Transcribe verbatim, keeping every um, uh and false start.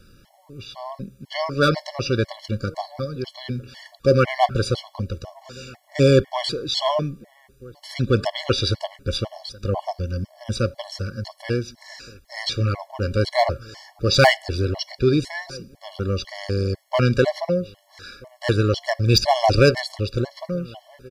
son, yo realmente no soy de teléfono en catalán, ¿no? Yo estoy como en una empresa subcontratada. Eh, pues son pues, cincuenta mil o sesenta mil personas trabajando en esa empresa. Entonces, es una locura. Entonces, claro, pues hay desde los que tú dices, desde los que ponen teléfonos, desde los que administran las redes de los teléfonos,